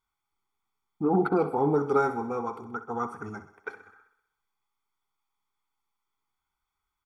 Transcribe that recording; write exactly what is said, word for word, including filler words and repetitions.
ممكن ارفعهم لك درايف والله، ابعتهم لك، ابعت لك اللينك.